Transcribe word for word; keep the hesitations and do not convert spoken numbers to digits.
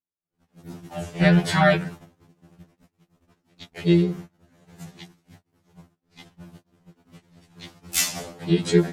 and type P YouTube